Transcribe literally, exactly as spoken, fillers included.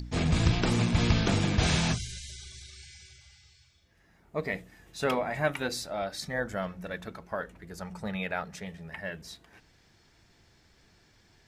Okay, so I have this uh, snare drum that I took apart because I'm cleaning it out and changing the heads.